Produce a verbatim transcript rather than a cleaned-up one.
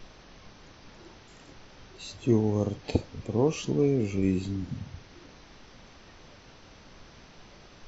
Стюарт. Прошлая жизнь.